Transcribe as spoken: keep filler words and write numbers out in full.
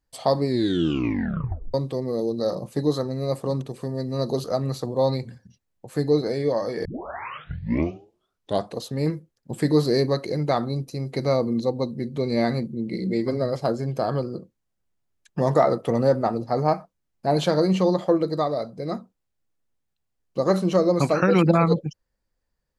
أصحابي فرونت، وفي جزء مننا فرونت، وفي مننا جزء أمن سيبراني، وفي جزء أيوه بتاع التصميم، وفي جزء إيه باك إند. عاملين تيم كده بنظبط بيه الدنيا، يعني بيجي بيجي لنا ناس عايزين تعمل مواقع إلكترونية بنعملها لها. يعني شغالين شغل حر كده على قدنا لغاية إن شاء الله طب مستعدين حلو ده. نشوف حاجة.